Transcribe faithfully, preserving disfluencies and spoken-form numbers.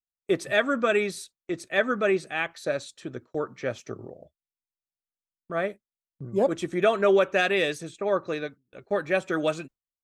it's everybody's it's everybody's access to the court jester rule, right? Yep. Which, if you don't know what that is, historically, the, the court jester wasn't